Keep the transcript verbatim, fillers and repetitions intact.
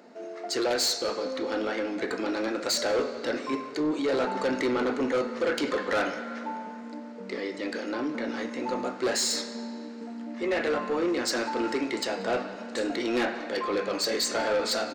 Jelas bahwa Tuhanlah yang memberi kemenangan atas Daud, dan itu ia lakukan dimanapun Daud pergi berperang. Di ayat yang keenam dan ayat yang keempat belas. Ini adalah poin yang sangat penting dicatat dan diingat baik oleh bangsa Israel saat